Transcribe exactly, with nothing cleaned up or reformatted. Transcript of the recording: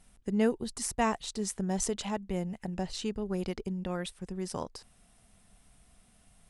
The note was dispatched as the message had been, and Bathsheba waited indoors for the result.